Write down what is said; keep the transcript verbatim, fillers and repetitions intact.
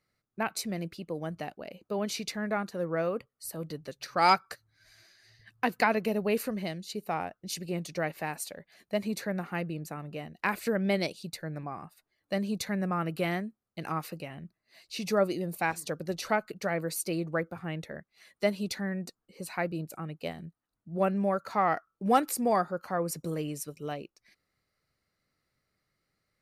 Not too many people went that way, but when she turned onto the road, so did the truck. I've got to get away from him, she thought, and she began to drive faster. Then he turned the high beams on again. After a minute, he turned them off. Then he turned them on again and off again. She drove even faster, but the truck driver stayed right behind her. Then he turned his high beams on again. One more car. Once more, her car was ablaze with light.